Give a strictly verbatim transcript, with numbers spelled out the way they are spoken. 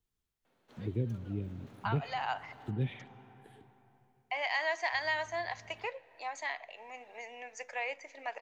بجد يعني أو ضحك لا. ضحك. انا مثلا انا مثلا افتكر، يعني مثلا من من ذكرياتي في المدرسه